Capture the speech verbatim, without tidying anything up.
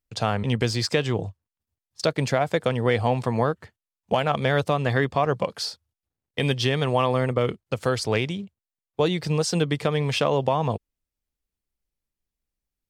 time in your busy schedule. Stuck in traffic on your way home from work? Why not marathon the Harry Potter books? In the gym and want to learn about the First Lady? Well, you can listen to Becoming Michelle Obama.